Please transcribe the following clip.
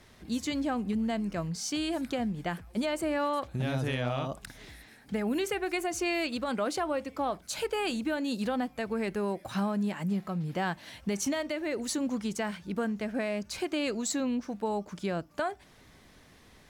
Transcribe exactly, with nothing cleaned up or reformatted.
이준형, 윤남경 씨 함께합니다. 안녕하세요. 안녕하세요. 네, 오늘 새벽에 사실 이번 러시아 월드컵 최대 이변이 일어났다고 해도 과언이 아닐 겁니다. 네, 지난 대회 우승국이자 이번 대회 최대 우승 후보국이었던